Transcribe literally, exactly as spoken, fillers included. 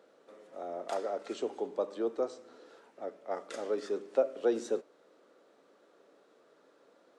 a, a aquellos compatriotas a, a, a reinsertar, reinsertar